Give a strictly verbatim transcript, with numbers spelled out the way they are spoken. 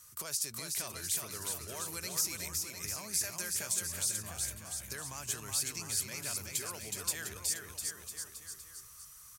Quested new colors for their award-winning seating. They always have their customers in mind. Their modular seating is made out of durable materials.